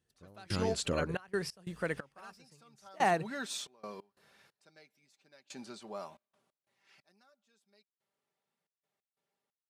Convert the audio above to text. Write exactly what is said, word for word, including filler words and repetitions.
professional. I'm not here to sell you credit card processing. Instead, we're slow to make these connections as well.